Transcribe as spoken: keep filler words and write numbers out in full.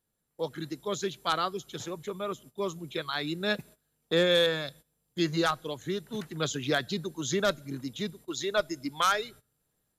Ο κριτικός έχει παράδοση και σε όποιο μέρος του κόσμου και να είναι, ε, τη διατροφή του, τη μεσογειακή του κουζίνα, την κριτική του κουζίνα, την τιμάει